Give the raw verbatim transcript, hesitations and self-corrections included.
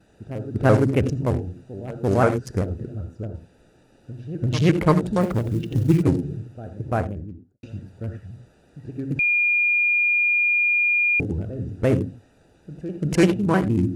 If I would get home for a while skirt at myself, and she had come to my cottage to wiggle, if I may use such an expression, to give her own space, and taking my leave,